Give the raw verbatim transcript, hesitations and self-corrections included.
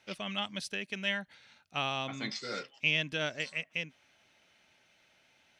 if I'm not mistaken. There, um, I think so. And uh, and